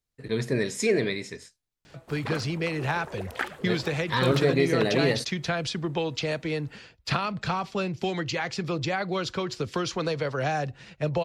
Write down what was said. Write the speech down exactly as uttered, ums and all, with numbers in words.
Lo viste en el cine, me dices. Because he made it happen. He was the head coach of the New York Giants, two-time Super Bowl champion. Tom Coughlin, former Jacksonville Jaguars coach, the first one they've ever had. And